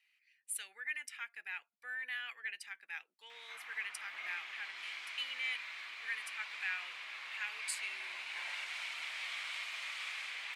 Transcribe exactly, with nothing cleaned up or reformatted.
So we're going to talk about burnout, we're going to talk about goals, we're going to talk about how to maintain it, we're going to talk about how to